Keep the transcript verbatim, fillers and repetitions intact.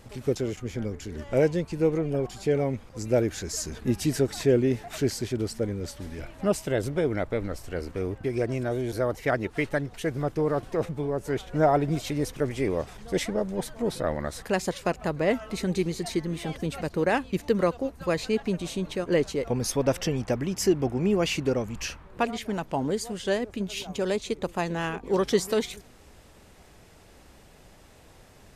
Tylko czegośmy się nauczyli. Ale dzięki dobrym nauczycielom zdali wszyscy. I ci, co chcieli, wszyscy się dostali na studia. No stres był, na pewno stres był. Bieganina, załatwianie pytań przed maturą, to było coś, no ale nic się nie sprawdziło. Coś chyba było z plusa u nas. Klasa czwarta B, tysiąc dziewięćset siedemdziesiąt pięć matura i w tym roku właśnie pięćdziesięciolecie. Pomysłodawczyni tablicy Bogumiła Sidorowicz. Padliśmy na pomysł, że pięćdziesięciolecie to fajna uroczystość.